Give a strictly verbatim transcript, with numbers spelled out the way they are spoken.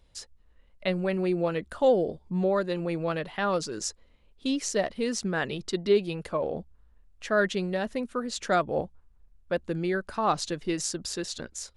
And when we wanted coal more than we wanted houses, he set his money to digging coal, charging nothing for his trouble but the mere cost of his subsistence.